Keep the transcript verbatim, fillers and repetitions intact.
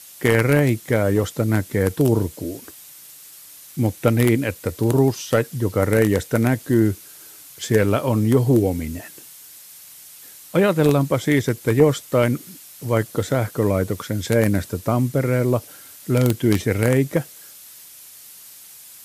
Näkee reikää, josta näkee Turkuun, mutta niin, että Turussa, joka reiästä näkyy, siellä on jo huominen. Ajatellaanpa siis, että jostain, vaikka sähkölaitoksen seinästä Tampereella, löytyisi reikä,